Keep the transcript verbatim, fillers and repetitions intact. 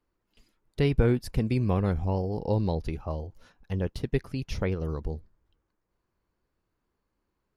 Dayboats can be monohull or multi-hull, and are typically trailerable.